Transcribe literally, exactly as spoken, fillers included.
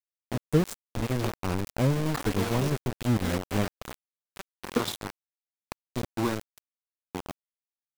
This may apply only for the wonderful beauty of life.